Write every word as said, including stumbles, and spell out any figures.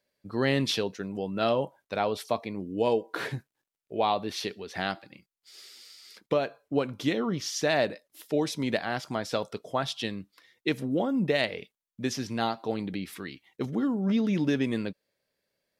grandchildren will know that I was fucking woke while this shit was happening. But what Gary said forced me to ask myself the question, if one day this is not going to be free, if we're really living in the